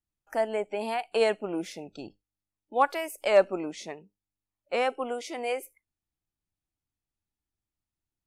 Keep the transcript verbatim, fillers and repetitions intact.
कर लेते हैं एयर पोल्यूशन की। What is air pollution? Air pollution is